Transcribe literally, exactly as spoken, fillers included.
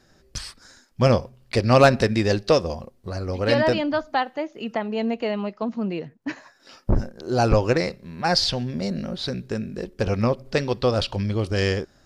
Bueno, que no la entendí del todo. La logré Yo la vi en dos partes y también me quedé muy confundida. La logré más o menos entender, pero no tengo todas conmigo de,